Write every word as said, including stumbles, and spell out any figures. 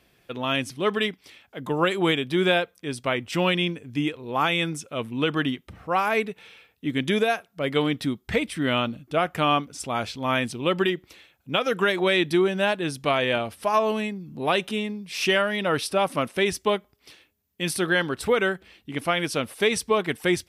Lions of Liberty. A great way to do that is by joining the Lions of Liberty Pride. You can do that by going to patreon.com slash Lions of Liberty. Another great way of doing that is by uh, following, liking, sharing our stuff on Facebook, Instagram, or Twitter. You can find us on Facebook at Facebook.